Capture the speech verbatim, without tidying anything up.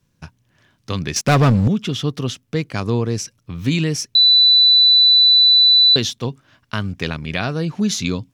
donde estaban muchos otros pecadores viles. Esto ante la mirada y juicio